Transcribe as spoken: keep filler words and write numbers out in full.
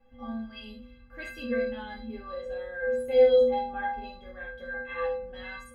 only Christy Grignon, who is our sales and marketing director at Mass